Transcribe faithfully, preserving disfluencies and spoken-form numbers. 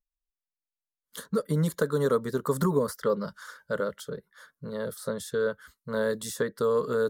No i nikt tego nie robi, tylko w drugą stronę raczej. Nie? W sensie dzisiaj to